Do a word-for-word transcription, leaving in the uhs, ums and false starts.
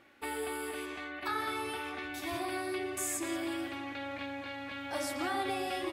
I can see us running.